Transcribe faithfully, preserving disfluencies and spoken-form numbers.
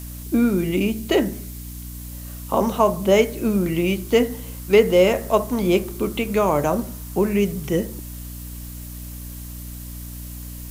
ulyte. Han hadde et ulyte ved det at han gikk bort til garden og lydde.